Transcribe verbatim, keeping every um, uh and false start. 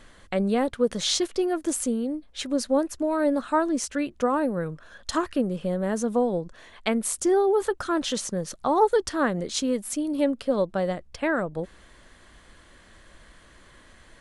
And yet, with a shifting of the scene, she was once more in the Harley Street drawing-room, talking to him as of old, and still with a consciousness all the time that she had seen him killed by that terrible